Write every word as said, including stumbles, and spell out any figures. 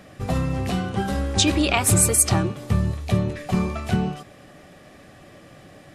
G P S system